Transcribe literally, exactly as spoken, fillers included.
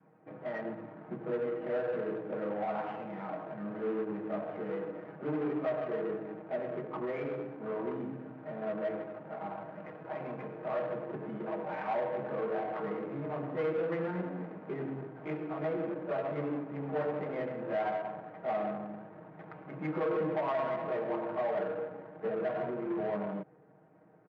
And he played the characters that are lashing out and are really, really frustrated. Really, really frustrated. And it's a great relief and a like, uh, exciting catharsis to be allowed to go that crazy on stage every night. Is is amazing. So I think the important thing is that um, if you go too far and you play one color, then that's really boring.